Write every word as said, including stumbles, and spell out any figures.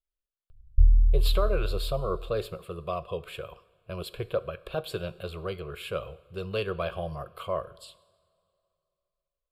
It started as a summer replacement for the Bob Hope Show and was picked up by Pepsodent as a regular show, then later by Hallmark Cards.